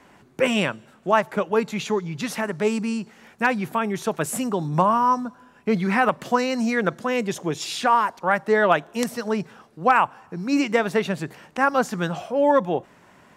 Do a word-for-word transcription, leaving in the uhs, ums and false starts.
Bam, life cut way too short. You just had a baby. Now you find yourself a single mom. You know, you had a plan here, and the plan just was shot right there, like instantly. Wow, immediate devastation. I said, that must have been horrible.